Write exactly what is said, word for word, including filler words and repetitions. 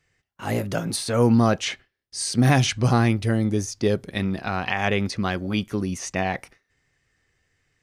I have done so much smash buying during this dip and uh, adding to my weekly stack.